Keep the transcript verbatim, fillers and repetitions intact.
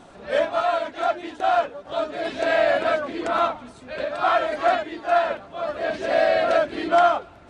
E para o capitão proteger o clima. E para o capitão proteger o clima.